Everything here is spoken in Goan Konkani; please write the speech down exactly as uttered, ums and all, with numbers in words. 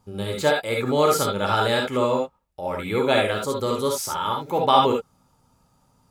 चेन्नयच्या एग्मोर संग्रहालयांतलो ऑडियो गायडाचो दर्जो सामको बाबत.